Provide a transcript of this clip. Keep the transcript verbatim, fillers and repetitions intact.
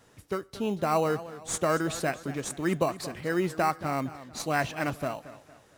thirteen dollars starter set for just three bucks at harrys.com slash NFL.